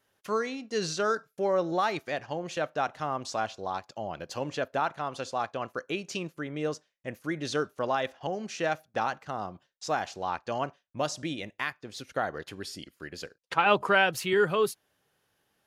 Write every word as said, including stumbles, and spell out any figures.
free dessert for life at homechef.com slash locked on. That's homechef.com slash locked on for eighteen free meals and free dessert for life. Homechef.com slash locked on. Must be an active subscriber to receive free dessert. Kyle Krabs here, host